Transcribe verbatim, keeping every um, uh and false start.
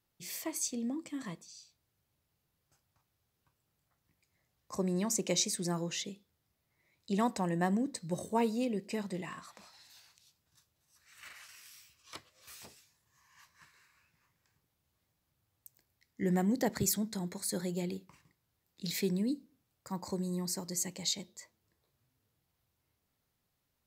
facilement qu'un radis. Cro-Mignon s'est caché sous un rocher. Il entend le mammouth broyer le cœur de l'arbre. Le mammouth a pris son temps pour se régaler. Il fait nuit quand Cro-Mignon sort de sa cachette.